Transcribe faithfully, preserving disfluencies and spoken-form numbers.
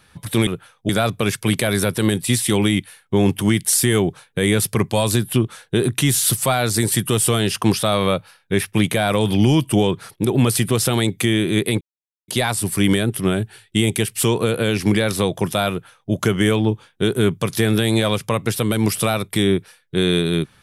oportunidade para explicar exatamente isso. Eu li um tweet seu a esse propósito, que isso se faz em situações, como estava a explicar, ou de luto, ou uma situação em que, em que há sofrimento, não é? E em que as pessoas, as mulheres, ao cortar o cabelo, pretendem elas próprias também mostrar que